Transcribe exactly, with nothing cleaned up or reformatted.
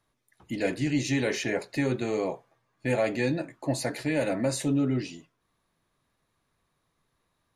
Il a dirigé la chaire Theodor Verhaegen consacrée à la maçonnologie.